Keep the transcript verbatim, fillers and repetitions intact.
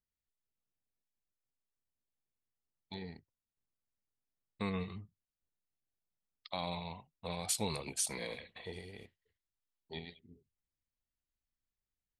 ええ、うん。ああ、ああ、そうなんですね。へえ、ええ、